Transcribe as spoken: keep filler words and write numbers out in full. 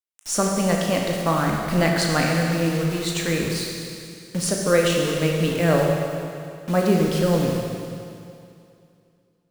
Something I can't define connects my inner being with these trees, and separation would make me ill, might even kill me.